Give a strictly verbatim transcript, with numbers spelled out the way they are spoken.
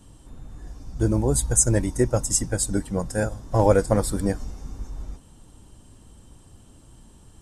De nombreuses personnalités participent à ce documentaire en relatant leurs souvenirs.